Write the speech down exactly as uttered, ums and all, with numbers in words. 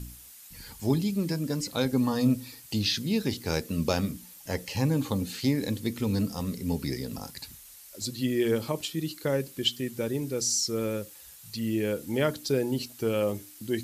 Wo liegen denn ganz allgemein die Schwierigkeiten beim Erkennen von Fehlentwicklungen am Immobilienmarkt? Also die Hauptschwierigkeit besteht darin, dass äh, die Märkte nicht äh, durch